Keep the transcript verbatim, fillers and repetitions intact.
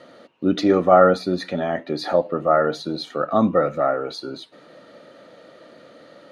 Luteoviruses can act as helper viruses for Umbra viruses.